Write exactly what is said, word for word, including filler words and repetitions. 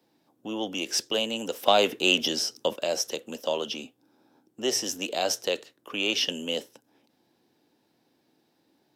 We will be explaining the five ages of Aztec mythology. This is the Aztec creation myth.